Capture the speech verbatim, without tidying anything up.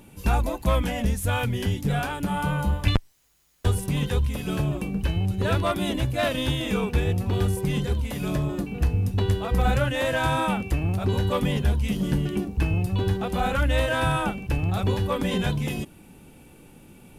Nakukomini sami jana Moskijo kilo Jambo mini keri obet moskijo kilo Aparonera Nakukomina kinyi Aparonera Nakukomina kinyi